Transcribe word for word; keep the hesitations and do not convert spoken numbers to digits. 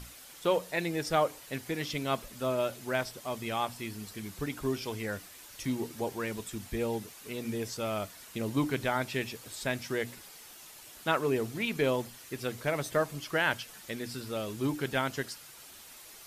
So ending this out and finishing up the rest of the offseason is going to be pretty crucial here to what we're able to build in this, uh, you know, Luka Doncic-centric, not really a rebuild, it's a kind of a start from scratch. And this is uh, Luka Doncic